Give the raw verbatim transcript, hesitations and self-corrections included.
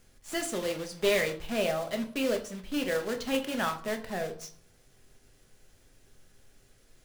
Cicely was very pale, and Felix and Peter were taking off their coats.